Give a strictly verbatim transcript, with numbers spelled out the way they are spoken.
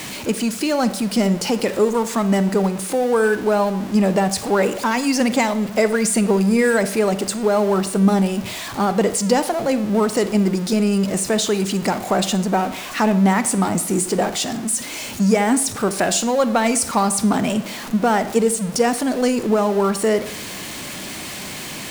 If you feel like you can take it over from them going forward, well, you know, that's great. I use an accountant every single year. I feel like it's well worth the money, uh, but it's definitely worth it in the beginning, especially if you've got questions about how to maximize these deductions. Yes, professional advice costs money, but it is definitely well worth it.